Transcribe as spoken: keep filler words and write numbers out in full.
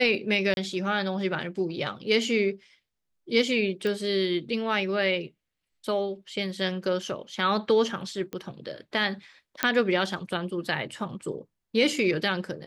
每个人喜欢的东西本来就不一样，也许也许就是另外一位周先生歌手想要多尝试不同的，但他就比较想专注在创作，也许有这样的可能，